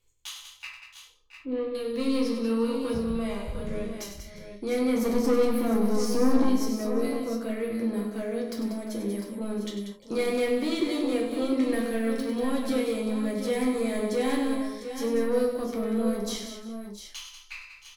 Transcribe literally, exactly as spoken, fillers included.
Nyanya mbili zimewekwa nyuma ya karoti. Nyanya zilizoiva vizuri zimewekwa karibu na karoti moja nyekundu. Nyanya mbili nyekundu na karoti moja yenye majani ya njano zimewekwa pamoja.